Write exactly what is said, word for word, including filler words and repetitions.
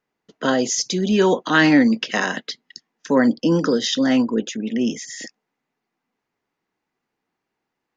by Studio Ironcat for an English language release.